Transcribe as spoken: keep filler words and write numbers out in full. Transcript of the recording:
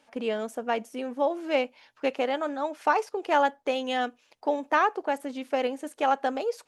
criança vai desenvolver, porque querendo ou não, faz com que ela tenha contato com essas diferenças que ela também